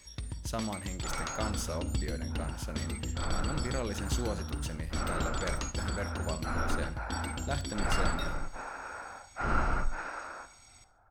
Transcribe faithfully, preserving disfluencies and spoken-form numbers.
samanhenkisten kanssaoppijoiden kanssa, niin annan virallisen suositukseni tälle ver- tähän verkkovalmennukseen lähtemiseen.